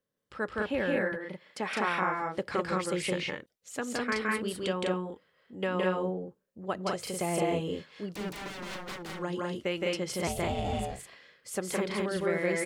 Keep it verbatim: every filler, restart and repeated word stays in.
prepared to have the conversation. Sometimes, Sometimes we don't, don't know what, what to say. say. We don't know the right, right thing, thing to, to say. say. Sometimes, Sometimes we're very